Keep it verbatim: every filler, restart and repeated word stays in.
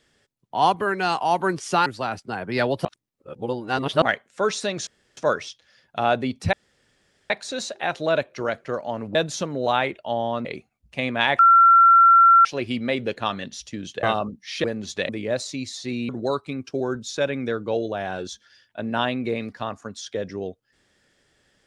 Auburn, uh, Auburn Sounders last night. But yeah, we'll talk. We'll, All right. First things first. Uh, the te- Texas athletic director on shed some light on came actually. Actually, he made the comments Tuesday, um, Wednesday. The S E C working towards setting their goal as a nine-game conference schedule